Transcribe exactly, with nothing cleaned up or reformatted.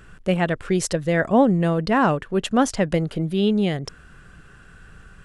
They had a priest of their own, no doubt, which must have been convenient.